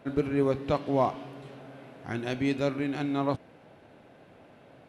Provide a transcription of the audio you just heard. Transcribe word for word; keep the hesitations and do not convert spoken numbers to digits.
البر والتقوى. عن أبي ذر أن رسول